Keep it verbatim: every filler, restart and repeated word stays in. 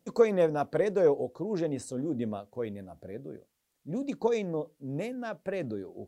koji ne napreduju okruženi su ljudima koji ne napreduju. Ljudi koji ne napreduju